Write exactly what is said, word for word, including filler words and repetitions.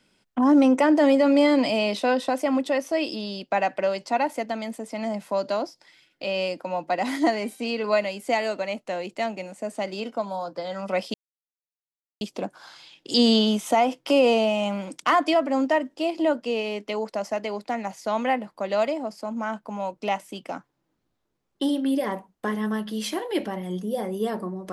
Ay, me encanta, a mí también. Eh, yo, yo hacía mucho eso y, y para aprovechar hacía también sesiones de fotos, eh, como para decir, bueno, hice algo con esto, ¿viste? Aunque no sea salir, como tener un registro. Y sabes que, ah, te iba a preguntar, ¿qué es lo que te gusta? O sea, ¿te gustan las sombras, los colores o sos más como clásica? Y mirad, para maquillarme para el día a día, como